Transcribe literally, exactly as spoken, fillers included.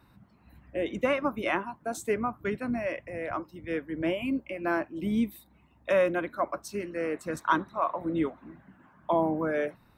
I dag, hvor vi er her, der stemmer briterne, om de vil remain eller leave, når det kommer til, til os andre og unionen. Og